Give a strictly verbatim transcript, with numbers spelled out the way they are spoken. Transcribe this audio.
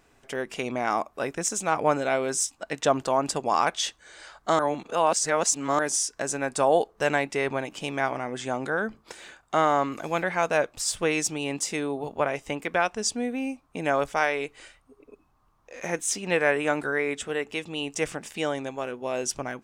after it came out. Like, this is not one that I was I jumped on to watch. Um, I was more as, as an adult than I did when it came out when I was younger. Um, I wonder how that sways me into what I think about this movie. You know, if I had seen it at a younger age, would it give me a different feeling than what it was when I